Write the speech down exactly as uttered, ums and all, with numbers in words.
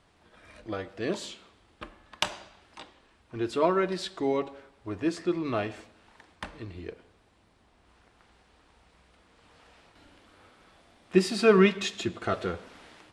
like this, and it's already scored with this little knife in here. This is a reed tip cutter.